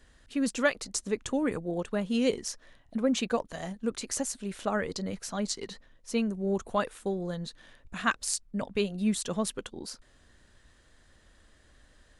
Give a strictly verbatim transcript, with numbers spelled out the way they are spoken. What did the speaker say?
She was directed to the Victoria ward where he is, and when she got there, looked excessively flurried and excited, seeing the ward quite full and perhaps not being used to hospitals.